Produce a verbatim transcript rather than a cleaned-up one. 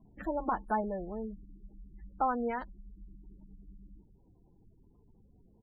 ใครลำบากใจเลยเว้ยตอนเนี้ย